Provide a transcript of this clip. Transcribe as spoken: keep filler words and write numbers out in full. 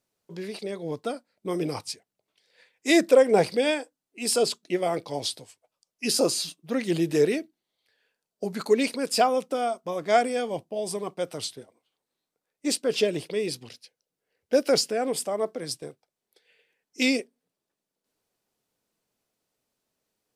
обявих неговата номинация. И тръгнахме и с Иван Костов, и с други лидери. Обиколихме цялата България в полза на Петър Стоянов. И спечелихме изборите. Петър Стоянов стана президент. И